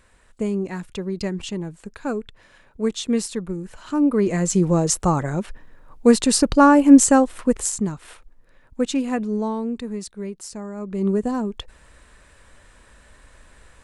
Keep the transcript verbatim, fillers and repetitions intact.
thing after redemption of the coat, which Mister Booth, hungry as he was thought of, was to supply himself with snuff, which he had long to his great sorrow been without.